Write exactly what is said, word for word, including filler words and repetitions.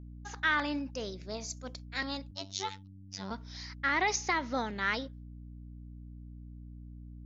Alun Davies bod angen edrych eto ar y safonau